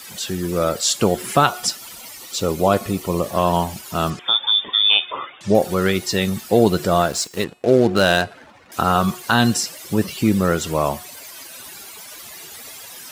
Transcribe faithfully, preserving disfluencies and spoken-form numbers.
to uh, store fat, so why people are, um, what we're eating, all the diets, it's all there, um, and with humor as well.